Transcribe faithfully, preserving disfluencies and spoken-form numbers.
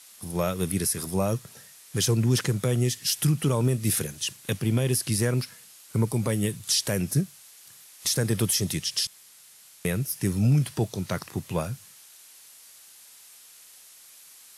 revelado, a vir a ser revelado, mas são duas campanhas estruturalmente diferentes. A primeira, se quisermos, foi uma campanha distante, distante em todos os sentidos, distante, teve muito pouco contacto popular.